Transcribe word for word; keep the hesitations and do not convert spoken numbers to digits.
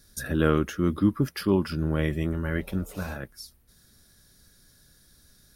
Hello to a group of children waving American flags.